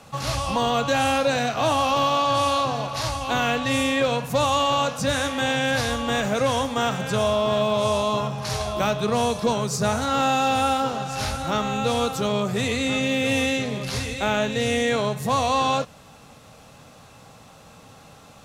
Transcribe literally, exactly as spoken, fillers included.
مادر آه علی و فاطمه، مهر و مهتاب، قدر و کوثر، حمد و توحید، علی و فاطمه.